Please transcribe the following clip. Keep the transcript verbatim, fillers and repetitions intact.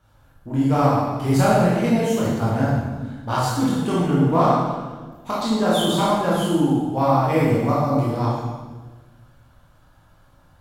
우리가 계산을 해낼 수가 있다면 마스크 접종률과 확진자 수, 사망자 수와의 연관관계가